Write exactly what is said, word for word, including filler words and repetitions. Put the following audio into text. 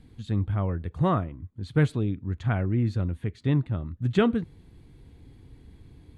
purchasing power decline, especially retirees on a fixed income. The jump in